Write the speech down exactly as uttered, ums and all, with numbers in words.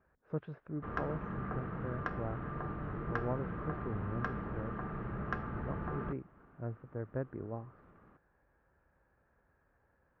such as through polished and transparent glass, where water's crystalline and undisturbed, not so deep as that their bed be lost.